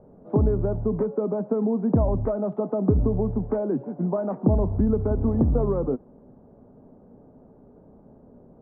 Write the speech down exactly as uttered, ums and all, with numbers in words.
Von dir selbst, du bist der beste Musiker aus deiner Stadt, dann bist du wohl zufällig wie ein Weihnachtsmann aus Bielefeld, du Easter Rabbit.